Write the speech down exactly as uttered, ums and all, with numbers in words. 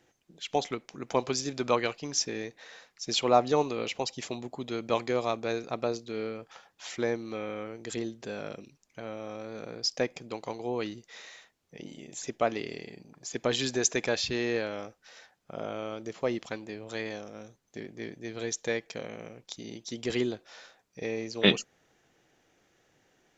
Je pense que le, le point positif de Burger King, c'est c'est sur la viande. Je pense qu'ils font beaucoup de burgers à base, à base de flame euh, grilled euh, euh, steak. Donc en gros, ils- ils- c'est pas les, c'est pas juste des steaks hachés. euh, euh, des fois, ils prennent des vrais, euh, des, des- des vrais steaks euh, qui, qui grillent. Et ils ont,